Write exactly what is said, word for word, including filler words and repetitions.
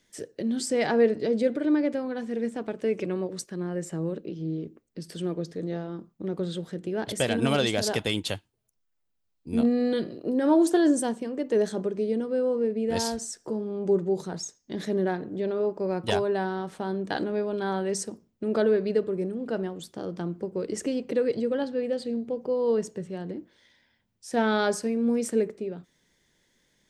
No sé, a ver, yo el problema que tengo con la cerveza, aparte de que no me gusta nada de sabor, y esto es una cuestión ya, una cosa subjetiva, es que Espera, no no me me lo gusta digas, que la... te hincha. No, No, no me gusta la sensación que te deja, porque yo no bebo ¿ves? bebidas con burbujas en general. Yo no bebo Ya. Coca-Cola, Fanta, no bebo nada de eso. Nunca lo he bebido porque nunca me ha gustado tampoco. Es que creo que yo con las bebidas soy un poco especial, ¿eh? O sea, soy muy selectiva.